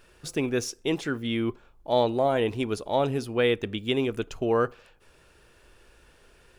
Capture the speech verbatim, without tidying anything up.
Posting this interview online, and he was on his way at the beginning of the tour.